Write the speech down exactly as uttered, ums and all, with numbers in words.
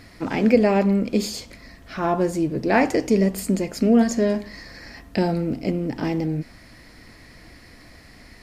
eingeladen. Ich habe sie begleitet, die letzten sechs Monate, ähm, in einem